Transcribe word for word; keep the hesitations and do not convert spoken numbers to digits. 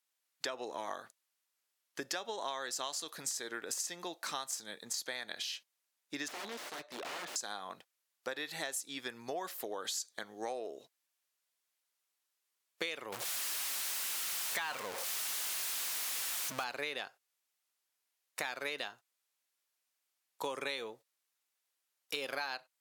double R. The double R is also considered a single consonant in Spanish. It is almost like the R sound, but it has even more force and roll. Perro, carro, barrera, carrera, correo, errar,